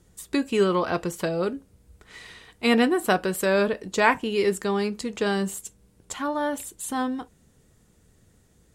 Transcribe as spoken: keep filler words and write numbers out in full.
spooky little episode. And in this episode, Jackie is going to just tell us some